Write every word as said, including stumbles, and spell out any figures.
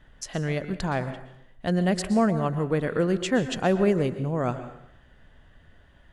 Henriette retired, and the next morning on her way to early church I waylaid Nora.